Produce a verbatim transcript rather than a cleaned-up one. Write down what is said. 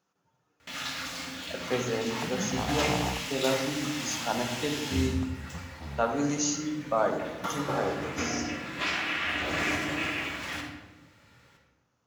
At present, the city of Tel Aviv is connected with Tbilisi by two highways.